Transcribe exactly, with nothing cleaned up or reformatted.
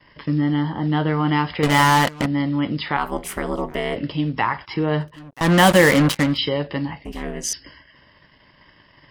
and then a, another one after that, and then went and traveled for a little bit and came back to a another internship. And I think I was